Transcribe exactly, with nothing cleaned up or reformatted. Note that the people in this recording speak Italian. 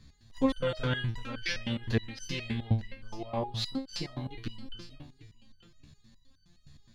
Fortunatamente la scena che stiamo in House sia un dipinto di un